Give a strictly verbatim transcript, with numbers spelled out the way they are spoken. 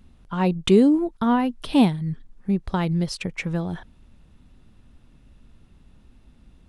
"I do, I can," replied Mister Travilla.